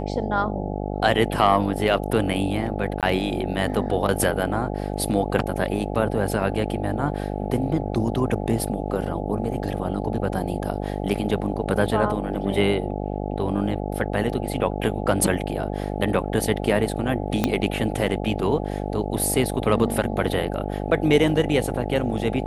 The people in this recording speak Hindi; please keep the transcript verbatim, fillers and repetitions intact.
एडिक्शन ना हो। अरे था मुझे, अब तो नहीं है, बट आई मैं तो बहुत ज़्यादा ना स्मोक करता था। एक बार तो ऐसा आ गया कि मैं ना दिन में दो दो डब्बे स्मोक कर रहा हूँ, और मेरे घर वालों को भी पता नहीं था। लेकिन जब उनको पता चला तो बाप उन्होंने रे। मुझे तो उन्होंने फट पहले तो किसी डॉक्टर को कंसल्ट किया। देन डॉक्टर सेड कि यार इसको ना डी एडिक्शन थेरेपी दो, तो उससे इसको थोड़ा बहुत फ़र्क हम्म। पड़ जाएगा। बट मेरे अंदर भी ऐसा था कि यार मुझे भी